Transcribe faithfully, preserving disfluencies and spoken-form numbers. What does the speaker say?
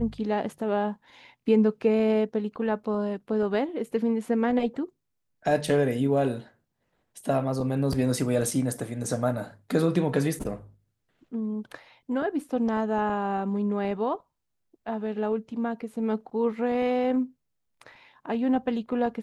tranquila, estaba viendo qué película po- puedo ver este fin de semana. ¿Y tú? Ah, chévere, igual. Estaba más o menos viendo si voy al cine este fin de semana. ¿Qué es lo último que has visto? Mm, no he visto nada muy nuevo. A ver, la última que se me ocurre, hay una película que